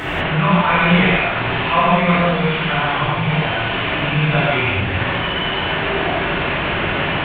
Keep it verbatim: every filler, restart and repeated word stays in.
no idea how we are going to transform here into the game.